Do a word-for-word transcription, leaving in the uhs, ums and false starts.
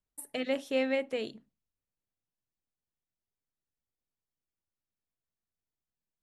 L G B T I.